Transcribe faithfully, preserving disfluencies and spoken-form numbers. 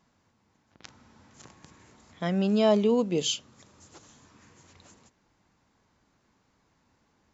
а меня любишь